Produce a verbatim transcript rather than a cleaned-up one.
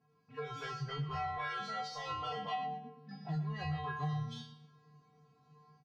Because there's no ground wires and a solid metal bottom. I've never grown.